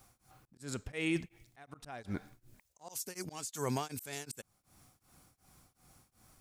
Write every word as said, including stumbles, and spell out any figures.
This is a paid advertisement. Allstate wants to remind fans that